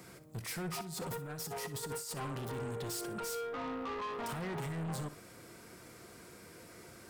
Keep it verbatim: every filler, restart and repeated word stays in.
The churches of Massachusetts sounded in the distance. Tired hands